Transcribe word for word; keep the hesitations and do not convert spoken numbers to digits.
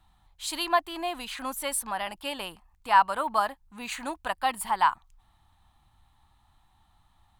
श्रीमतीने विष्णूचे स्मरण केले त्याबरोबर विष्णू प्रकट झाला.